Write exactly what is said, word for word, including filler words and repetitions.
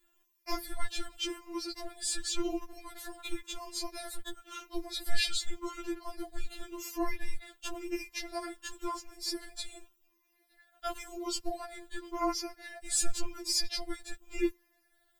Matthew Chim Chim was a twenty-six-year-old woman from Cape Town, South Africa, who was viciously murdered on the weekend of Friday, twenty-eighth of July two thousand seventeen. Matthew was born in Dimbaza, a settlement situated near